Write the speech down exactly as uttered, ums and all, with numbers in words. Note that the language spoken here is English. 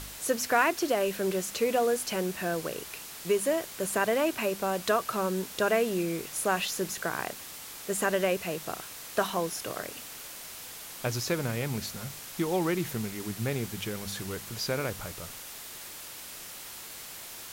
Subscribe today from just two dollars ten per week. Visit the saturday paper dot com dot a u slash subscribe. The Saturday Paper, the whole story. As a seven a m listener, you're already familiar with many of the journalists who work for the Saturday Paper.